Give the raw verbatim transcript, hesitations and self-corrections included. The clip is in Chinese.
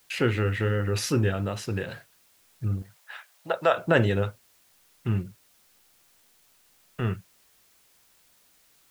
是是是是四年的四年。嗯，那那那你呢？嗯嗯